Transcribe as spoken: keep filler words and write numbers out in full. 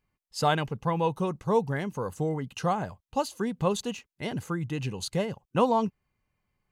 Sign up with promo code PROGRAM for a four-week trial, plus free postage and a free digital scale. No long.